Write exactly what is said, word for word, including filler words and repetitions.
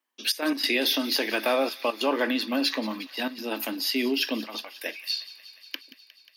Les substàncies són secretades pels organismes com a mitjans defensius contra els bacteris.